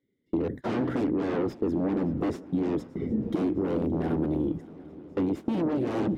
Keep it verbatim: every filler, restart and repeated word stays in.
Here, Concrete Rose is one of this year's Gateway nominees. So you see we have